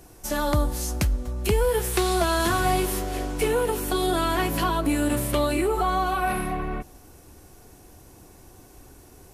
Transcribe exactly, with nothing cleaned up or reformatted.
Beautiful life, beautiful life, how beautiful you are.